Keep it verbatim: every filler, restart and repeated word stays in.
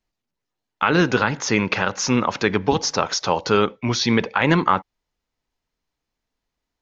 Alle dreizehn Kerzen auf der Geburtstagstorte muss sie mit einem Atemzug